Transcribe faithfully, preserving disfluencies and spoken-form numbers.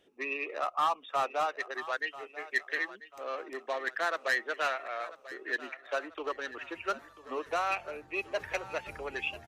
د عام ساده د غریبانه ژوند کې کړي یو باوقاره بایزه یعنی اقتصادي توګه به مشکل نو دا د خلک داسې کولای شي